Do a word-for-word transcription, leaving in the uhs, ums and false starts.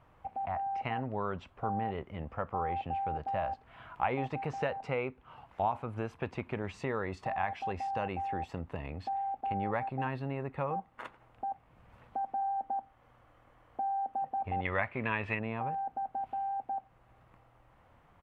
at ten words per minute in preparations for the test. I used a cassette tape off of this particular series to actually study through some things. Can you recognize any of the code? Can you recognize any of it?